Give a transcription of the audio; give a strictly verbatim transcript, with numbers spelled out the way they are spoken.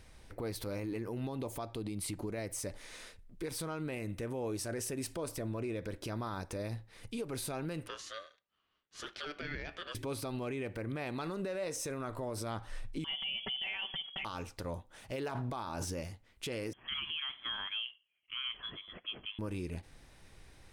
Questo è un mondo fatto di insicurezze. Personalmente voi sareste disposti a morire per chi amate? Io personalmente sono disposto a morire per me, ma non deve essere una cosa altro, è la base, cioè morire.